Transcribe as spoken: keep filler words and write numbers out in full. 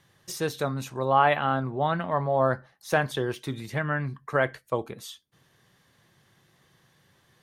Systems rely on one or more sensors to determine correct focus.